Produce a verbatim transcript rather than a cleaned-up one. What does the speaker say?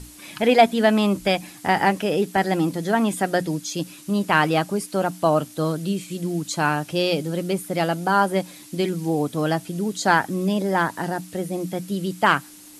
Relativamente eh, anche il Parlamento, Giovanni Sabatucci, in Italia questo rapporto di fiducia che dovrebbe essere alla base del voto, la fiducia nella rappresentatività